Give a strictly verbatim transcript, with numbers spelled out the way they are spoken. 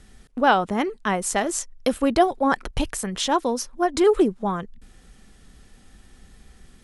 Well then, I says, if we don't want the picks and shovels, what do we want?